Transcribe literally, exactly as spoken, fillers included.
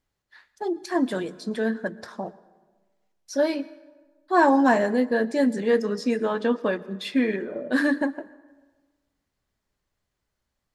但看久眼睛就会很痛，所以后来我买了那个电子阅读器之后就回不去了。